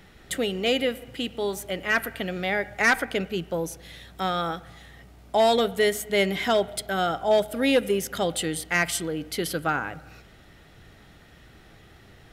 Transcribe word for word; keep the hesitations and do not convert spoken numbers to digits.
between Native peoples and African American African peoples, uh, all of this then helped uh, all three of these cultures actually to survive.